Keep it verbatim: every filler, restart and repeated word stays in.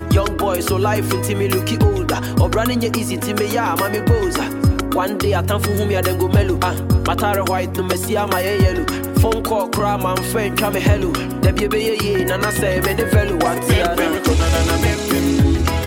Young boy, so life until me looky older. Or running you easy to me, yeah, mommy boza. One day I time for whom ya then go mellow. Ah, Matara white no messy my yellow. Phone call cram and friend try me hello. The baby ye nana say me the fellow what's ya.